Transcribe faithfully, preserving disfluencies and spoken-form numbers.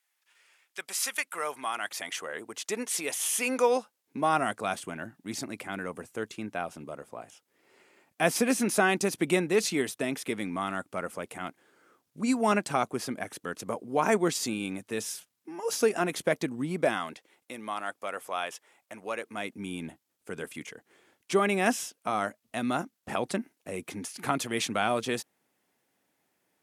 The Pacific Grove Monarch Sanctuary, which didn't see a single monarch last winter, recently counted over thirteen thousand butterflies. As citizen scientists begin this year's Thanksgiving monarch butterfly count, we want to talk with some experts about why we're seeing this mostly unexpected rebound in monarch butterflies and what it might mean for their future. Joining us are Emma Pelton, a con- conservation biologist,